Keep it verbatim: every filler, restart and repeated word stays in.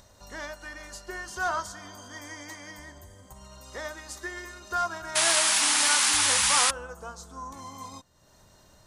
Qué tristeza sin fin, qué distinta venecia si me faltas tú.